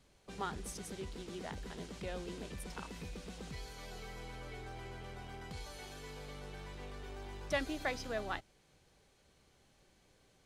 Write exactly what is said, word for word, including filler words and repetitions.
months to sort of give you that kind of girly meets tough. Don't be afraid to wear white.